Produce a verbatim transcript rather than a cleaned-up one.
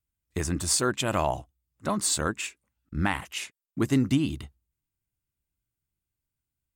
isn't to search at all. Don't search. Match with Indeed.